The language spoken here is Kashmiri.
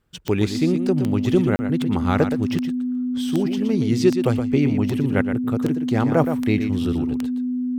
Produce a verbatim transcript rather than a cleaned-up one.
پولیسنگ تہٕ مجرم رٹنٕچ مہارت وچھتھ سوچ نہٕ مےٚ یہ ز تۄہہ پیٚیہ مجرم رٹنہٕ خٲطرٕ کیمرا فوٹیج ہنٛز ضرورت۔